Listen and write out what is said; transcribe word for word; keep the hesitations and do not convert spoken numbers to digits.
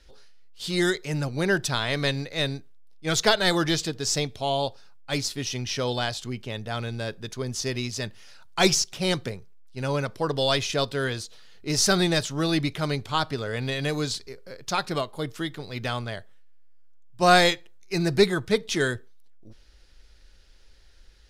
here in the wintertime. And, and, you know, Scott and I were just at the Saint Paul ice fishing show last weekend down in the, the Twin Cities, and ice camping, you know, in a portable ice shelter is, is something that's really becoming popular. And, and it was it, talked about quite frequently down there. But in the bigger picture,